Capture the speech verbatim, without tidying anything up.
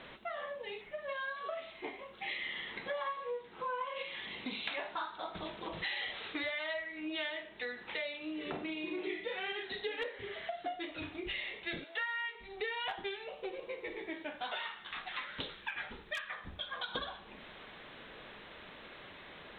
Santa Claus, that is quite a show. Very entertaining.